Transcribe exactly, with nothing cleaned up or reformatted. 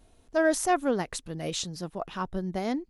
There are several explanations of what happened then.